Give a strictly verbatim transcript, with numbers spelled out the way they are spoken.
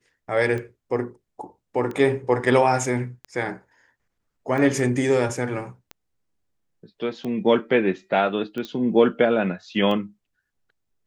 A ver, ¿por, por qué? ¿Por qué lo vas a hacer? O sea, ¿cuál es el sentido de hacerlo? Esto es un golpe de Estado, esto es un golpe a la nación.